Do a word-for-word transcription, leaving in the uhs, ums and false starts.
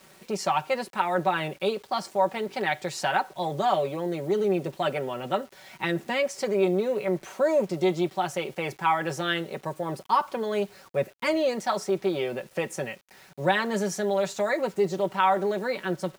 socket is powered by an eight plus four pin connector setup, although you only really need to plug in one of them. And thanks to the new improved Digi Plus eight phase power design, it performs optimally with any Intel C P U that fits in it. RAM is a similar story with digital power delivery and support